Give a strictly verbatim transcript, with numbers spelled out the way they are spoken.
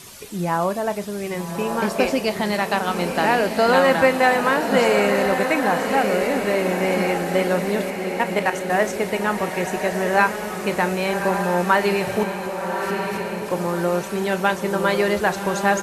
Y ahora la que se me viene encima... Esto que, sí que genera carga mental. Claro, todo Laura. Depende además de, de lo que tengas, claro, ¿eh? de, de, de los niños, de las edades que tengan, porque sí que es verdad que también como madre y como los niños van siendo mayores, las cosas